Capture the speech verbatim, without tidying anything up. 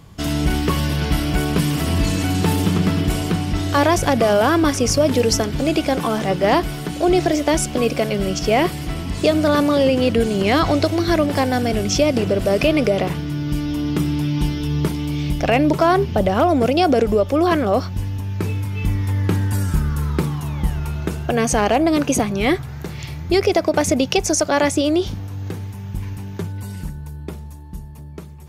Aras adalah mahasiswa jurusan Pendidikan Olahraga Universitas Pendidikan Indonesia yang telah mengelilingi dunia untuk mengharumkan nama Indonesia di berbagai negara. Keren bukan? Padahal umurnya baru dua puluhan loh. Penasaran dengan kisahnya? Yuk kita kupas sedikit sosok Aras ini.